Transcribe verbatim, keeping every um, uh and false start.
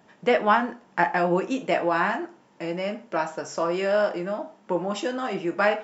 that one I I will eat that one and then plus the soya you know promotion lor if you buy